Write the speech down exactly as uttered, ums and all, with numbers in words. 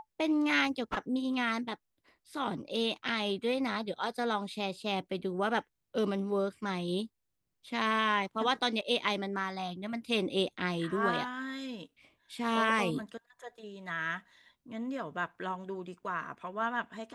เป็นงานเกี่ยวกับมีงานแบบสอน เอ ไอ ด้วยนะเดี๋ยวอ้อจะลองแชร์แชร์ไปดูว่าแบบเออมันเวิร์กไหมใช่เพราะว่าตอนนี้ เอ ไอ มันมาแรงเนี่ยมันเทรน เอ ไอ ใชด้วยอ่ะ่ใช่ เออเออมันก็น่าจะดีนะงั้นเดี๋ยวแบบลองดูดีกว่าเพราะว่าแบบให้